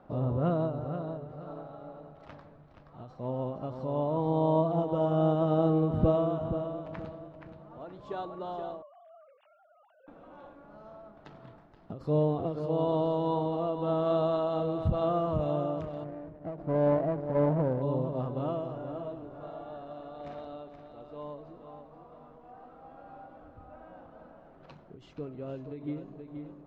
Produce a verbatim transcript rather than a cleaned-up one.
أبا أخا أخا أبا الفا إن شاء الله أخا أخا أبا الفا أخا أخا أبا الفا وش کن یاد بگیر